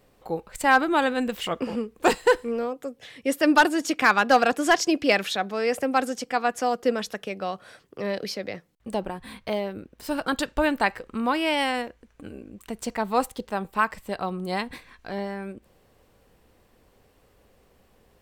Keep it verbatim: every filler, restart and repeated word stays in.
Chciałabym, ale będę w szoku. No, to jestem bardzo ciekawa. Dobra, to zacznij pierwsza, bo jestem bardzo ciekawa, co ty masz takiego y, u siebie. Dobra. Słuchaj, znaczy powiem tak, moje te ciekawostki, tam fakty o mnie